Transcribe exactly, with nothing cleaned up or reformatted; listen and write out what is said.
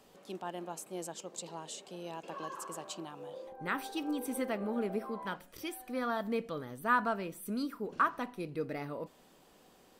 Tím pádem vlastně zašlo přihlášky a takhle vždycky začínáme. Návštěvníci si tak mohli vychutnat tři skvělé dny plné zábavy, smíchu a taky dobrého oběda.